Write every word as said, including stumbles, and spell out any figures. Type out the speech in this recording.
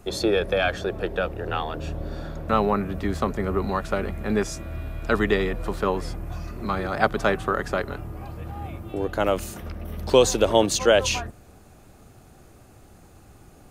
You see that they actually picked up your knowledge. And I wanted to do something a bit more exciting, and this, every day, it fulfills my uh, appetite for excitement. We're kind of close to the home stretch.